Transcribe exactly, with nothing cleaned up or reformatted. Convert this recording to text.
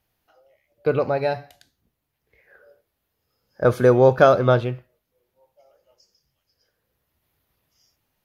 Good luck, my guy. Hopefully a walkout, imagine.